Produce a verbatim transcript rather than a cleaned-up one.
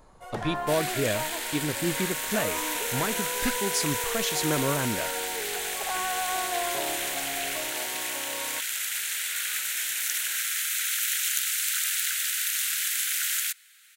A peat bog here, even a few feet of clay, might have pickled some precious memoranda.